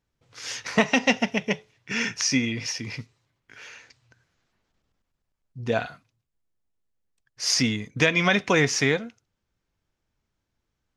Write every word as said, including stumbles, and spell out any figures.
Sí, sí. Ya. Sí. ¿De animales puede ser?